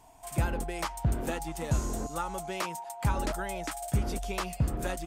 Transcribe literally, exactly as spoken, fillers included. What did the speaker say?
Got a big veggie tail, lima beans, collard greens, peachy keen, veggie